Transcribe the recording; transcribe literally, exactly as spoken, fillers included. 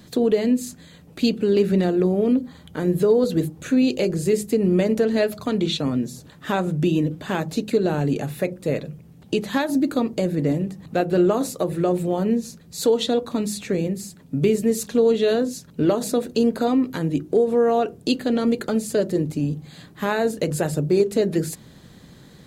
students, people living alone, and those with pre-existing mental health conditions have been particularly affected. It has become evident that the loss of loved ones, social constraints, business closures, loss of income, and the overall economic uncertainty has exacerbated this.